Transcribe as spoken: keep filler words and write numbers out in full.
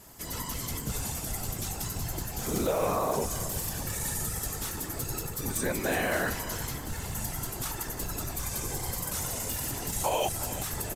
Hello? Who's in there?